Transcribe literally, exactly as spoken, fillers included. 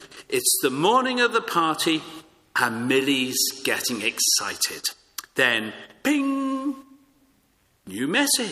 It's the morning of the party and Millie's getting excited. Then, ping, new message.